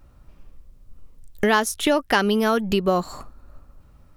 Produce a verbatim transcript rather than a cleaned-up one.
ৰাষ্ট্ৰীয় কামিঙ আউট দিৱস